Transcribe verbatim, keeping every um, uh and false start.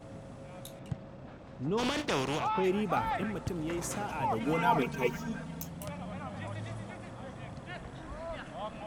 Noman dauro akwai riba in mutum ya yi sa'a da gona mai taki.